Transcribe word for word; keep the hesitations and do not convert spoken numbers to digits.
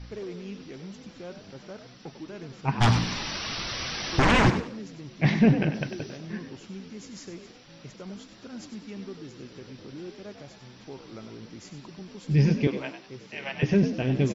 Prevenir, diagnosticar, tratar o curar enfermedades. El viernes veintiuno del año dos mil dieciséis estamos transmitiendo desde el territorio de Caracas por la noventa y cinco punto cinco. Dices que Evanescence también te